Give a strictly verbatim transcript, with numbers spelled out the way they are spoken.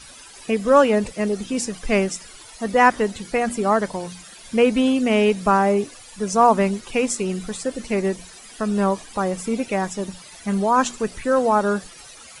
A brilliant and adhesive paste, adapted to fancy articles, may be made by dissolving casein precipitated from milk by acetic acid and washed with pure water